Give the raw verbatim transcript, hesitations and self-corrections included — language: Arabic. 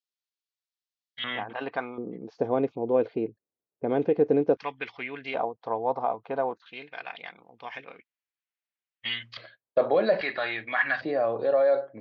إمم. يعني ده اللي كان مستهواني في موضوع الخيل. كمان فكرة إن أنت تربي الخيول دي أو تروّضها أو كده والخيل لأ، لأ، يعني الموضوع حلو أوي. إمم. طب باقول لك إيه طيب، ما إحنا فيها أهو، إيه رأيك